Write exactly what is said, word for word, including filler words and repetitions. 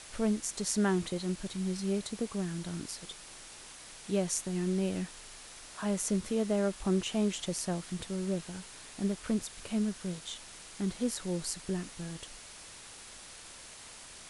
Prince dismounted and, putting his ear to the ground, answered, "Yes, they are near." Hyacinthia thereupon changed herself into a river, and the prince became a bridge, and his horse a blackbird.